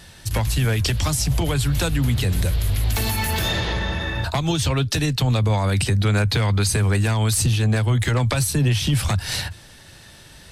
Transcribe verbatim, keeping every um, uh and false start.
Sportive avec les principaux résultats du week-end. Un mot sur le Téléthon d'abord avec les donateurs de Sévrien aussi généreux que l'an passé. Les chiffres